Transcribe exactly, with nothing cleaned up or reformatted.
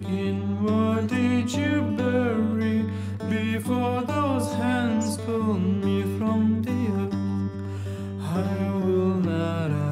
In what did you bury before those hands pulled me from the earth? I will not